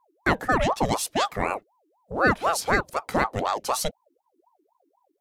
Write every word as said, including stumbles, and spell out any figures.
According to the speaker, what has helped the company to succeed?